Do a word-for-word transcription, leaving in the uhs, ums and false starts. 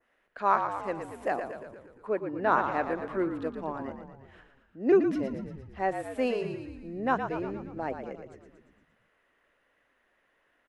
Cox himself could not have improved upon it. Newton has seen nothing like it.